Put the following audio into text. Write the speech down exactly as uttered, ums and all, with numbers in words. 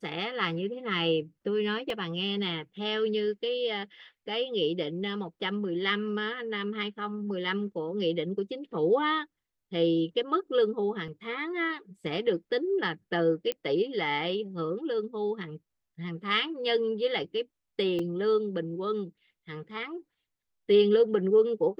sẽ là như thế này, tôi nói cho bà nghe nè. Theo như cái cái nghị định một trăm mười lăm á, năm hai không một lăm của nghị định của chính phủ á, thì cái mức lương hưu hàng tháng á, sẽ được tính là từ cái tỷ lệ hưởng lương hưu hàng hàng tháng nhân với lại cái tiền lương bình quân hàng tháng. Tiền lương bình quân của